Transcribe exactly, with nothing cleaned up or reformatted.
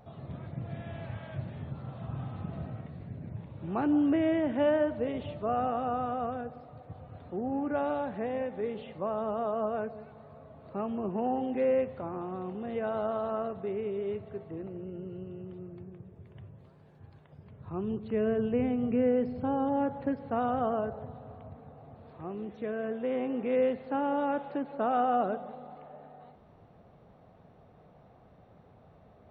मन में है विश्वास, पूरा है विश्वास, हम होंगे कामयाब एक दिन। हम चलेंगे साथ साथ, हम चलेंगे साथ साथ,